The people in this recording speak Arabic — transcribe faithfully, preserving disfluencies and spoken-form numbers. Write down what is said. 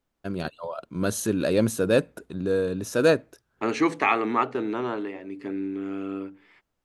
يعني هو مثل ايام السادات ل- للسادات. انا شفت على ما ان انا يعني كان